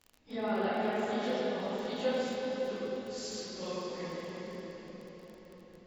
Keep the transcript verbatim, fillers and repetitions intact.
Yeah, like their features and all the features look super great.